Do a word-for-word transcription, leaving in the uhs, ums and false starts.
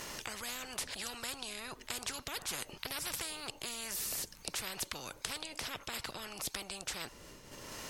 around your menu and your budget. Another thing is transport. Can you cut back on spending transport?